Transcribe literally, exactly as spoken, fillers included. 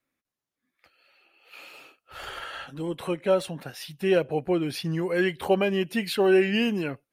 D'autres cas sont à citer à propos de signaux électromagnétiques sur les lignes.